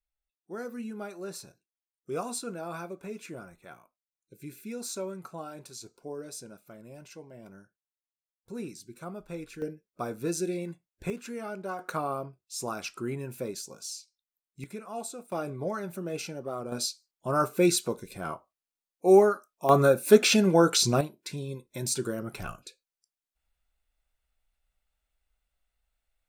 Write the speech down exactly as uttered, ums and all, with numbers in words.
wherever you might listen. We also now have a Patreon account. If you feel so inclined to support us in a financial manner, please become a patron by visiting patreon.com slash green and faceless. You can also find more information about us on our Facebook account or on the Fiction Works nineteen Instagram account.